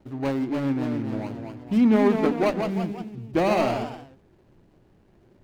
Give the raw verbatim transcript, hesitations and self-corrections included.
weigh in anymore. He knows that what he does